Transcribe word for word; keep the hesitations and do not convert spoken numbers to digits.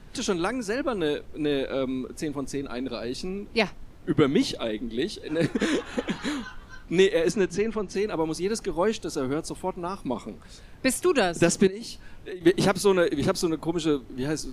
Ich wollte schon lange selber eine, eine ähm, zehn von zehn einreichen. Ja. Über mich eigentlich. Nee, er ist eine zehn von zehn, aber muss jedes Geräusch, das er hört, sofort nachmachen. Bist du das? Das bin ich. Ich habe so eine, ich habe so eine komische, wie heißt,